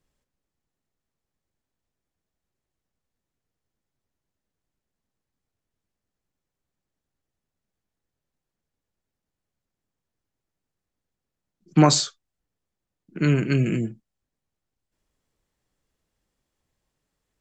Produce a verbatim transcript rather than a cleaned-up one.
في مصر. امم